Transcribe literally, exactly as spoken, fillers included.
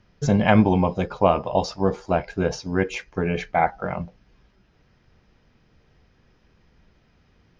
and emblem of the club also reflect this rich British background.